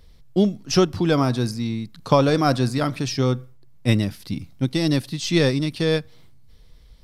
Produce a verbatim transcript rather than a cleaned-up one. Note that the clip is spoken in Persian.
اون شد پول مجازی. کالای مجازی هم که شد ان اف تی. نکته ان اف تی چیه؟ اینه که